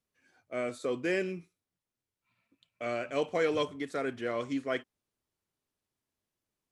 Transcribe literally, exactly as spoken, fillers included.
Uh, so then uh, El Pollo Loco gets out of jail. He's like,